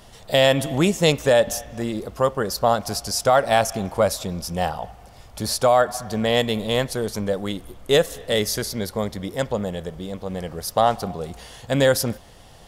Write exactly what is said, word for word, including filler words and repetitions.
And we think that the appropriate response is to start asking questions now, to start demanding answers, and that we, if a system is going to be implemented, that it be implemented responsibly. And there are some